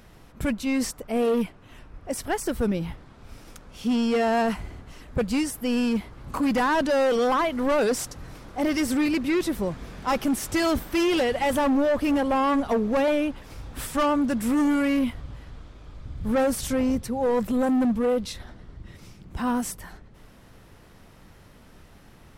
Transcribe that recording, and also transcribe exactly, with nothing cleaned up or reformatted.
produced a espresso for me. He uh, produced the Cuidado light roast, and it is really beautiful. I can still feel it as I'm walking along away from the Drury roastery towards London Bridge, past